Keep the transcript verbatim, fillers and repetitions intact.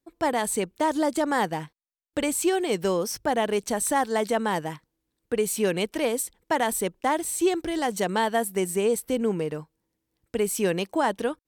para aceptar la llamada. Presione dos para rechazar la llamada. Presione tres para aceptar siempre las llamadas desde este número. Presione cuatro